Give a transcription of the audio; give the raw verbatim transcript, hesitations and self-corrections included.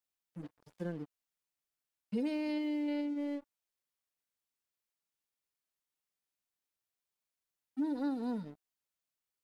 うん、するんです。へえ。うんうんうん。